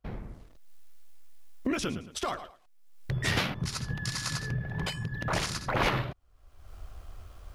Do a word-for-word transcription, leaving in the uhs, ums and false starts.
Mission start!